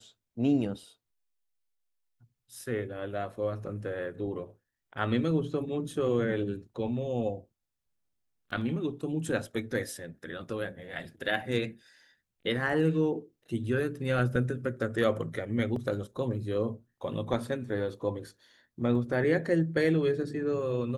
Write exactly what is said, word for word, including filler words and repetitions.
niños. Sí, la verdad fue bastante duro. A mí me gustó mucho el cómo, a mí me gustó mucho el aspecto de Sentry, no te voy a negar. El traje era algo que yo le tenía bastante expectativa porque a mí me gustan los cómics, yo conozco a Sentry de los cómics. Me gustaría que el pelo hubiese sido, no